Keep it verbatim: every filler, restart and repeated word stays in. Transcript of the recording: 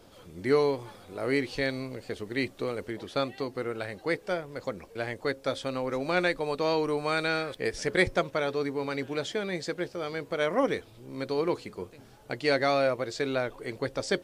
Dios, la Virgen, Jesucristo, el Espíritu Santo, pero en las encuestas, mejor no. Las encuestas son obra humana y como toda obra humana eh, se prestan para todo tipo de manipulaciones y se prestan también para errores metodológicos. Aquí acaba de aparecer la encuesta C E P.